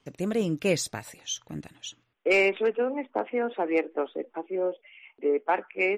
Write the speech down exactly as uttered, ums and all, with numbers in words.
septiembre y en qué espacios? Cuéntanos. Eh, sobre todo en espacios abiertos, espacios de parques,